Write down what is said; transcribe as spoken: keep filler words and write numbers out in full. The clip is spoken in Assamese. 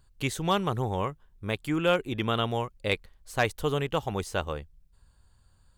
কিছুমান মানুহৰ মেকুলাৰ ইডিমা নামৰ এক স্বাস্থ্যজনিত সমস্যা হয়।